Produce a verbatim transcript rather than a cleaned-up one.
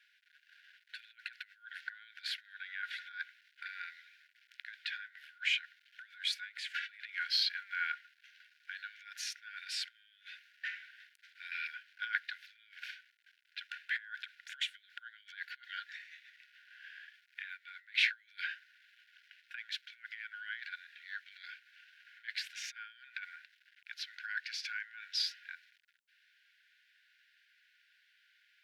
to look at the Word of God this morning after that um, good time of worship. Brothers, thanks for leading us in that. I know that's not a small uh, act of love to prepare, to first of all, to bring all the equipment and uh, make sure all the things plug in right and you're able to mix the sound and get some practice time in.